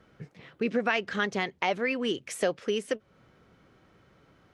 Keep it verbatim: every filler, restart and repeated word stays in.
We provide content every week, so please subscribe